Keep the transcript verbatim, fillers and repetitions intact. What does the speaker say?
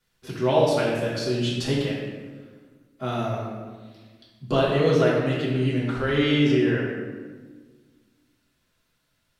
withdrawal side effects, so you should take it. Um, but it was like making me even crazier.